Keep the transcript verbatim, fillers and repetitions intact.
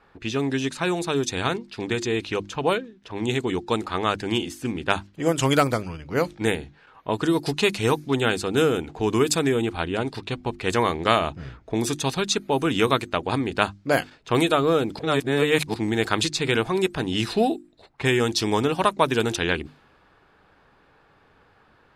비정규직 사용 사유 제한, 중대재해 기업 처벌, 정리해고 요건 강화 등이 있습니다. 이건 정의당 당론이고요. 네. 어, 그리고 국회 개혁 분야에서는 고 노회찬 의원이 발의한 국회법 개정안과 음. 공수처 설치법을 이어가겠다고 합니다. 네. 정의당은 국민의 감시 체계를 확립한 이후 국회의원 증언을 허락받으려는 전략입니다.